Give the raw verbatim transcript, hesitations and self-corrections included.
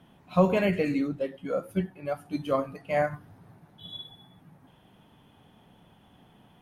How can I tell you that you are fit enough to join the camp?